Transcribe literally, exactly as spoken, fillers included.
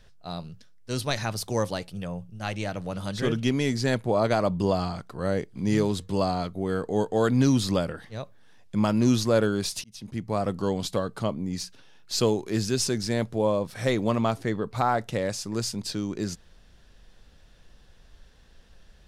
Um, those might have a score of like, you know, ninety out of one hundred. So to give me an example, I got a blog, right? Neo's blog where, or, or a newsletter. Yep. And my newsletter is teaching people how to grow and start companies. So is this an example of, hey, one of my favorite podcasts to listen to is